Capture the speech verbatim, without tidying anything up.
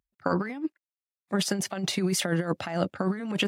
program. Or since Fund two, we started our pilot program, which